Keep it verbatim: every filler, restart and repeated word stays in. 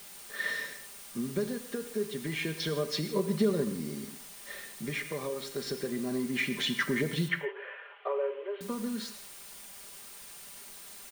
Vedete teď vyšetřovací oddělení. Vyšplhal jste se tedy na nejvyšší příčku žebříčku, ale nezbavil jste